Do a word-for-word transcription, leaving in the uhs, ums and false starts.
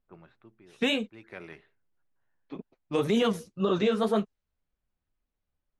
Como estúpido. Sí, Explícale. los niños, los niños no son